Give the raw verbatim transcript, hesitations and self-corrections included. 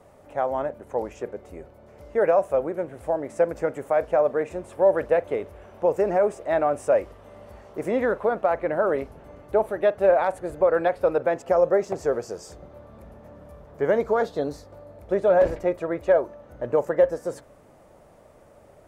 cal on it before we ship it to you. Here at Alpha, we've been performing seventeen oh two five calibrations for over a decade, both in-house and on-site. If you need your equipment back in a hurry, don't forget to ask us about our Next on the Bench calibration services. If you have any questions, please don't hesitate to reach out, and don't forget to subscribe.